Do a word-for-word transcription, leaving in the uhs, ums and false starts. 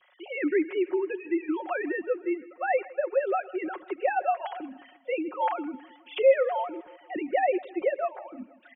Every people that is in all owners of this place that we're lucky enough to gather on, think on, share on, and engage together on.